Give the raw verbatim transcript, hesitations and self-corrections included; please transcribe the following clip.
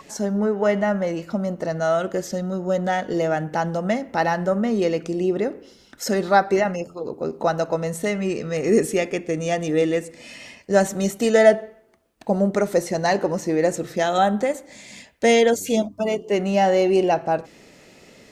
Soy muy buena, me dijo mi entrenador que soy muy buena levantándome, parándome y el equilibrio. Soy rápida, me dijo, cu- cuando comencé mi- me decía que tenía niveles, las- mi estilo era como un profesional, como si hubiera surfeado antes, pero siempre tenía débil la parte.